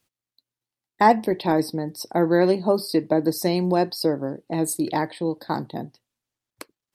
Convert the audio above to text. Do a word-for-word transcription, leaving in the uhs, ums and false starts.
Advertisements are rarely hosted by the same web server as the actual content.